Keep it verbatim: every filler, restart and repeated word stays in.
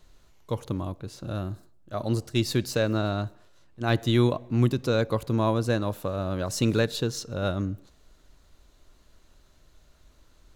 korte mouwtjes. Uh, ja, onze tree suits zijn... Uh, in I T U moet het uh, korte mouwen zijn of uh, ja, singletjes. Um,